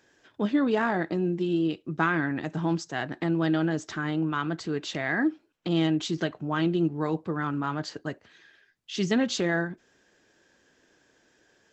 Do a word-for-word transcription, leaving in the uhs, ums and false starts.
Well, here we are in the barn at the homestead, and Winona is tying Mama to a chair, and she's like winding rope around Mama to like, she's in a chair.